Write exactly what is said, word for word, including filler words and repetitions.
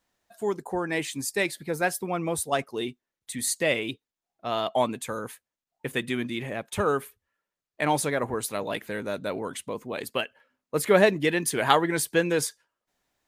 for the Coronation Stakes, because that's the one most likely to stay uh, on the turf if they do indeed have turf. And also I got a horse that I like there that, that works both ways. But let's go ahead and get into it. How are we going to spin this